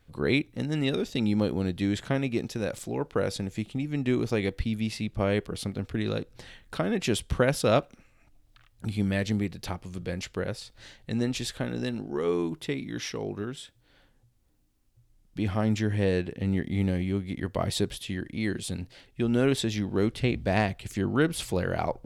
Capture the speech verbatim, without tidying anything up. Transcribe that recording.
great. And then the other thing you might want to do is kind of get into that floor press. And if you can even do it with like a P V C pipe or something pretty light, kind of just press up. You can imagine be at the top of a bench press. And then just kind of then rotate your shoulders behind your head, and your you know you'll get your biceps to your ears. And you'll notice as you rotate back, if your ribs flare out,